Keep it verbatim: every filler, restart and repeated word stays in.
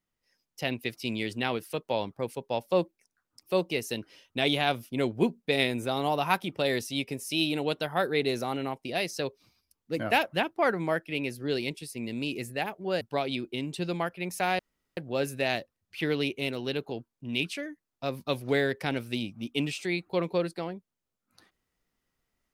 ten, fifteen years now with football and Pro Football Fo- Focus. And now you have, you know, Whoop bands on all the hockey players. So you can see, you know, what their heart rate is on and off the ice. So like yeah. that, that part of marketing is really interesting to me. Is that what brought you into the marketing side? Was that purely analytical nature of, of where kind of the, the industry, quote unquote, is going?